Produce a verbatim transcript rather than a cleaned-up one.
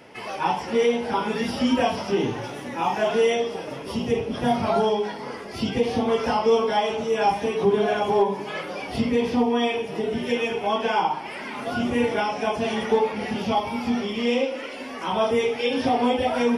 আজকে সামনে যে শীত আসছে, আমরা যে শীতের পিঠা খাবো, শীতের সময় চাদর গায়ে দিয়ে রাস্তায় ঘুরে বেড়াবো, শীতের সময়ের যে বিকেলের মজা, শীতের গাছগাছালি প্রকৃতি সবকিছু মিলিয়ে আমাদের এই সময়টাকে